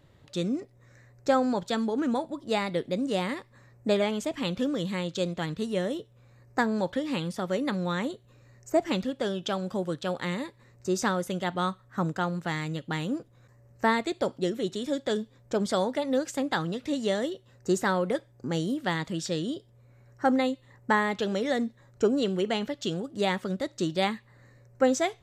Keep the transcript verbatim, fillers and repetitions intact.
chín. Trong một trăm bốn mươi mốt quốc gia được đánh giá, Đài Loan xếp hạng thứ mười hai trên toàn thế giới, tăng một thứ hạng so với năm ngoái, xếp hạng thứ tư trong khu vực châu Á, chỉ sau Singapore, Hồng Kông và Nhật Bản, và tiếp tục giữ vị trí thứ tư trong số các nước sáng tạo nhất thế giới, chỉ sau Đức, Mỹ và Thụy Sĩ. Hôm nay, bà Trần Mỹ Linh, chủ nhiệm Ủy ban Phát triển Quốc gia phân tích chỉ ra, quan sát